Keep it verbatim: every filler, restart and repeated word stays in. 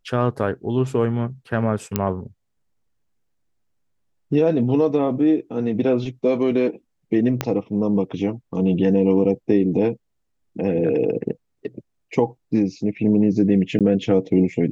Çağatay Ulusoy mu? Kemal Sunal mı? Yani buna da bir hani birazcık daha böyle benim tarafından bakacağım. Hani genel olarak değil de eee, çok dizisini, filmini izlediğim için ben Çağatay Ulusoy